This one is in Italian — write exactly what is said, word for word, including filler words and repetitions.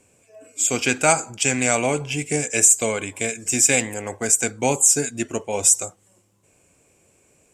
Società genealogiche e storiche disegnano queste bozze di proposta.